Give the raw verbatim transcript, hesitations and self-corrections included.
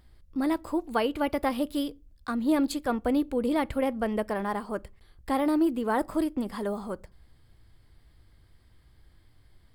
मला खूप वाईट वाटत आहे की आम्ही आमची कंपनी पुढील आठवड्यात बंद करणार आहोत, कारण आम्ही दिवाळखोरीत निघालो आहोत.